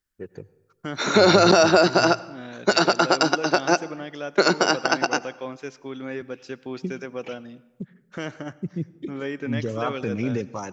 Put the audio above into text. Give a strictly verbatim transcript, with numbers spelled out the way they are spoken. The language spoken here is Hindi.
ये तो अरे अल्लाह, मतलब जहाँ से बना के लाते थे वो पता नहीं पड़ता, कौन से स्कूल में ये बच्चे पूछते थे पता नहीं। वही तो नेक्स्ट जवाब लेवल तो नहीं रहता दे है। पा